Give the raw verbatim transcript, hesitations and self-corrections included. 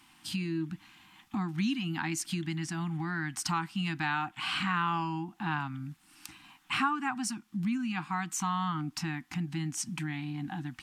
Cube, or reading Ice Cube in his own words, talking about how um, how that was a, really a hard song to convince Dre and other people.